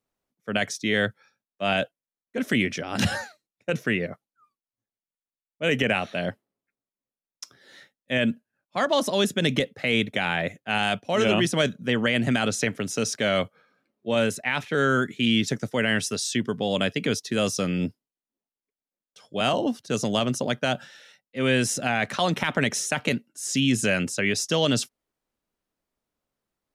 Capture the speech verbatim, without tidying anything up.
for next year. But good for you, John. Good for you. Way to get out there. And Harbaugh's always been a get paid guy. Uh, part yeah. of the reason why they ran him out of San Francisco was after he took the 49ers to the Super Bowl, and I think it was two thousand twelve, twenty eleven, something like that. It was uh, Colin Kaepernick's second season, so he was still in his